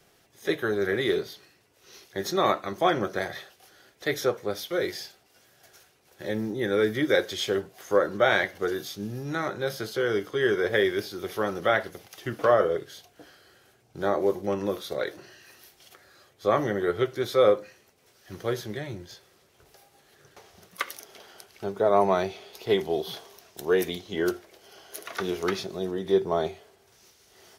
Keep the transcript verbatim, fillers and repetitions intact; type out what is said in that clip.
thicker than it is. It's not. I'm fine with that. It takes up less space. And, you know, they do that to show front and back, but it's not necessarily clear that, hey, this is the front and the back of the two products, not what one looks like. So I'm going to go hook this up and play some games. I've got all my cables ready here. I just recently redid my